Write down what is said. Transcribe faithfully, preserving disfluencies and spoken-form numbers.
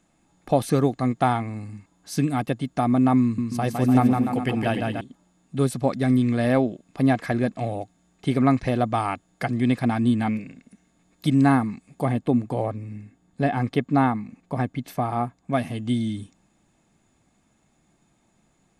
เพราะเชื้อโรคต่างๆซึ่งอาจจะติดตามมานำสายฝนนั้นก็เป็นได้โดยเฉพาะอย่างยิ่งแล้วพยาธิไข้เลือดออกที่กำลังแพร่ระบาดกันอยู่ในขณะนี้นั้นกินน้ำก็ให้ต้มก่อนและอ่างเก็บน้ำก็ให้ปิดฝาไว้ให้ดี